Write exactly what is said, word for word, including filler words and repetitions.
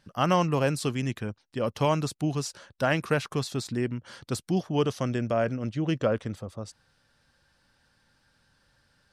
Anna und Lorenzo Wienicke, die Autoren des Buches Dein Crashkurs fürs Leben. Das Buch wurde von den beiden und Juri Galkin verfasst.